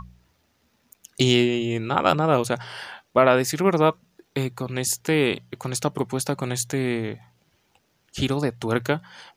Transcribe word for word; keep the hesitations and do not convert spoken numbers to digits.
Y nada, nada, o sea, para decir verdad, eh, con este, con esta propuesta, con este giro de tuerca,